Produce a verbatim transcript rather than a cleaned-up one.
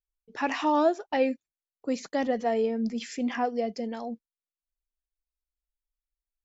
Parhaodd â'i gweithgareddau i amddiffyn hawliau dynol.